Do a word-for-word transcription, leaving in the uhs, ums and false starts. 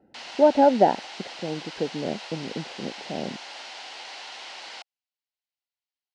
"What of that?" exclaimed the prisoner, in an insolent tone.